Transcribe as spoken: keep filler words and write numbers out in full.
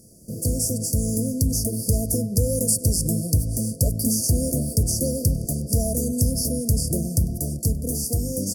Тисячі інших я тебе розпізнав, так і щирих очей я раніше не знав. Ти прийшла